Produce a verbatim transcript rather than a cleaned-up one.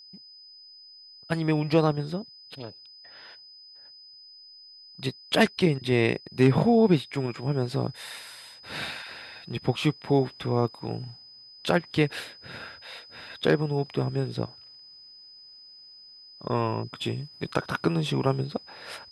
아니면 운전하면서 응. 이제 짧게 이제 내 호흡에 집중을 좀 하면서 이제 복식 호흡도 하고 짧게 짧은 호흡도 하면서 어 그치 딱딱 끊는 식으로 하면서